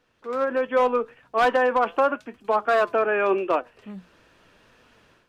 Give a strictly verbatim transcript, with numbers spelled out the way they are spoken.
Öyle yolu ayday başladık biz Bakayata rayonunda. Hı.